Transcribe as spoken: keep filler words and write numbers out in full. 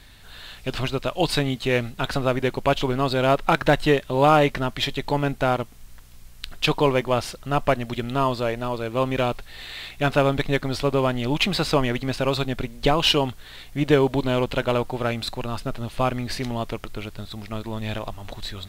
Ja dúfam, že to oceníte. Ak sa vám tá videjko páčilo, budem naozaj rád. Ak dáte like, napíšete komentár, čokoľvek vás napadne, budem naozaj, naozaj veľmi rád. Ja vám teda veľmi pekne ďakujem za sledovanie. Lúčim sa s vami a vidíme sa rozhodne pri ďalšom videu buď na Euro Truck, ale ako vravím skôr na ten farming simulátor, pretože ten som už naozaj dlho nehral a mám chuť si ho